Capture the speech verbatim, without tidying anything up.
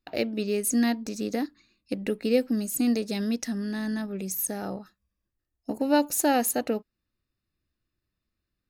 ebbiri ezinaddirira eddukire ku misinde gya mita munaana buli ssaawa. Okuva ku ssaawa ssatu